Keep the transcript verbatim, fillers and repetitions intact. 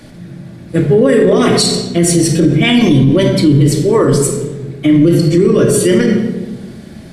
The boy watched as his companion went to his horse and withdrew a semi-